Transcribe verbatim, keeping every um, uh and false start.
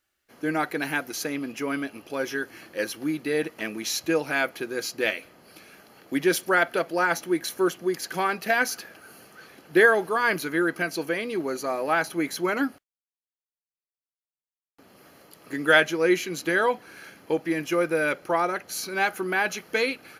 They're not going to have the same enjoyment and pleasure as we did, and we still have to this day. We just wrapped up last week's first week's contest. Daryl Grimes of Erie, Pennsylvania was uh, last week's winner. Congratulations, Daryl. Hope you enjoy the products and that from Magic Bait.